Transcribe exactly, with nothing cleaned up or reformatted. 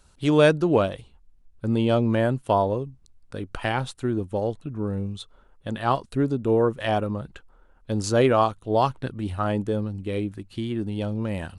He led the way, and the young man followed. They passed through the vaulted rooms and out through the door of adamant, and Zadok locked it behind them and gave the key to the young man.